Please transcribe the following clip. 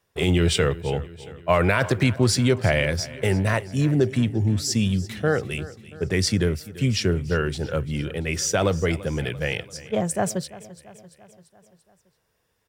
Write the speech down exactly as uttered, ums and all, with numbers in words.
in your circle are not the people who see your past and not even the people who see you currently, but they see the future version of you and they celebrate them in advance. Yes, that's what.